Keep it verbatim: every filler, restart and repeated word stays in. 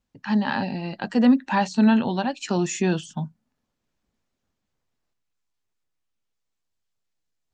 Hani e, akademik personel olarak çalışıyorsun.